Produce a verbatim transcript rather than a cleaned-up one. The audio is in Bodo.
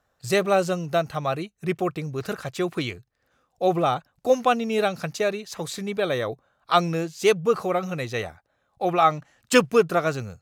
जेब्ला जों दानथामारि रिपर्टिं बोथोर खाथियाव फैयो, अब्ला कम्पानिनि रांखान्थियारि सावस्रिनि बेलायाव आंनो जेबो खौरां होनाय जाया, अब्ला आं जोबोद रागा जोङो!